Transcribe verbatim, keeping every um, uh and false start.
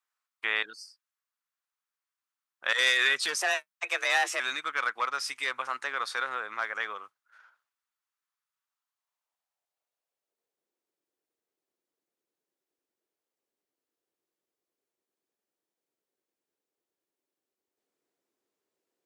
Que es, eh, de hecho, es Esa es la que te iba a decir. el único que recuerdo así que es bastante grosero es McGregor.